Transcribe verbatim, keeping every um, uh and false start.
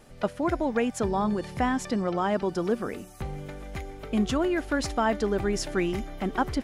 affordable rates along with fast and reliable delivery. Enjoy your first five deliveries free and up to